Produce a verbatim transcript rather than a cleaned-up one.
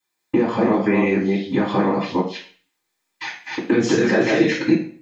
يا خرابي، يا خرابي.